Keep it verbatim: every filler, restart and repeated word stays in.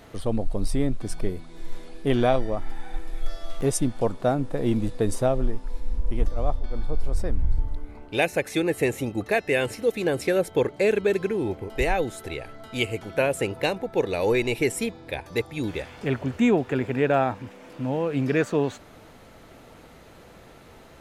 Somos conscientes que el agua es importante e indispensable en el trabajo que nosotros hacemos. Las acciones en Cincucate han sido financiadas por Erber Group de Austria y ejecutadas en campo por la O N G Sipca de Piura. El cultivo que le genera, ¿no?, ingresos